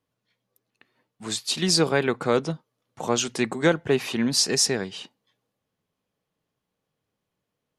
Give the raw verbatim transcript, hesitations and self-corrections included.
Vous utiliserez le code pour ajouter Google Play Films et séries.